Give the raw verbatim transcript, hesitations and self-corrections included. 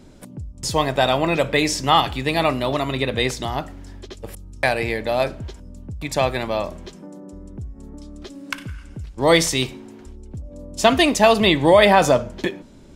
Swung at that. I wanted a base knock. You think I don't know when I'm gonna get a base knock? Get the f out of here, dog. What are you talking about? Royce. Something tells me Roy has a